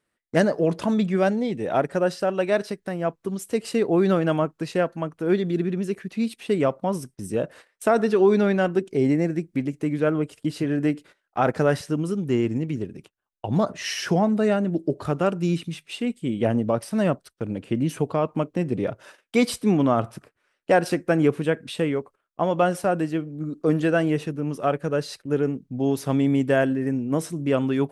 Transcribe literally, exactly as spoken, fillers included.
Yani ortam bir güvenliydi. Arkadaşlarla gerçekten yaptığımız tek şey oyun oynamaktı, şey yapmaktı. Öyle birbirimize kötü hiçbir şey yapmazdık biz ya. Sadece oyun oynardık, eğlenirdik, birlikte güzel vakit geçirirdik. Arkadaşlığımızın değerini bilirdik. Ama şu anda yani bu o kadar değişmiş bir şey ki. Yani baksana yaptıklarına. Kediyi sokağa atmak nedir ya? Geçtim bunu artık. Gerçekten yapacak bir şey yok. Ama ben sadece bu önceden yaşadığımız arkadaşlıkların, bu samimi değerlerin nasıl bir anda yok